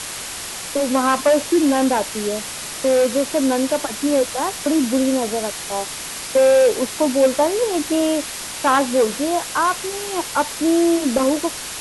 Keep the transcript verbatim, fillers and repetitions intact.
तो वहां पर उसकी नंद आती है। तो जो उसका नंद का पति होता है बड़ी बुरी नजर रखता है। तो उसको बोलता नहीं है कि सास बोलती है आपने अपनी बहू को